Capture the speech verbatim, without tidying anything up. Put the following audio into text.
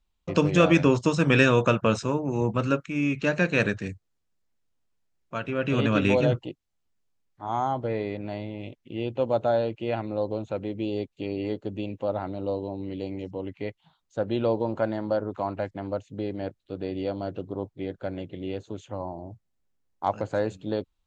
ये तो तुम जो अभी यार। दोस्तों से मिले हो कल परसों, वो मतलब कि क्या क्या कह रहे थे? पार्टी वार्टी होने यही वाली है क्या? बोला कि हाँ भाई, नहीं ये तो बताया कि हम लोगों सभी भी एक एक दिन पर हमें लोगों मिलेंगे बोल के। सभी लोगों का नंबर कांटेक्ट नंबर्स भी मैं तो दे दिया, मैं तो ग्रुप क्रिएट करने के लिए सोच रहा हूँ। आपका अच्छा। सजेस्ट ले